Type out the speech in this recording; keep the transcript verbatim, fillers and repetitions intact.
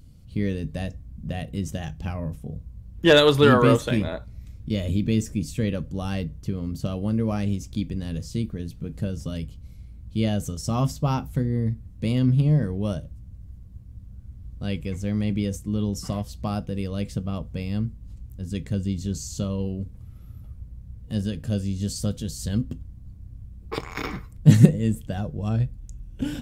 hear that that, that is that powerful. Yeah, that was Lira saying that. Yeah, he basically straight up lied to him. So I wonder why he's keeping that a secret. Is because, like, he has a soft spot for Bam here, or what? Like, is there maybe a little soft spot that he likes about Bam? Is it because he's just so... Is it because he's just such a simp? Is that why?